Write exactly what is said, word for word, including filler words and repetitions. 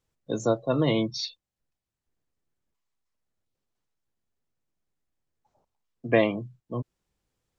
Exatamente. Bem,